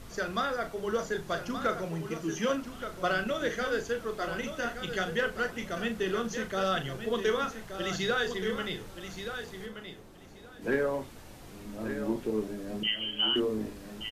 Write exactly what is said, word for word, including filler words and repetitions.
se Almada, como lo hace el Pachuca como institución, para no dejar de ser protagonista y cambiar prácticamente el once cada año. ¿Cómo te va? Felicidades y bienvenido. Felicidades y bienvenido. Leo, un gusto de amigo